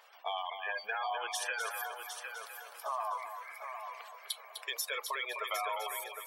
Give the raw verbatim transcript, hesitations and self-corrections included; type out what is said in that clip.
Um, and now instead of um, instead of putting in the valve,